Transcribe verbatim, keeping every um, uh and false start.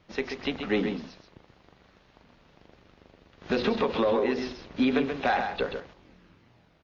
sixty degrees. The superflow is even faster.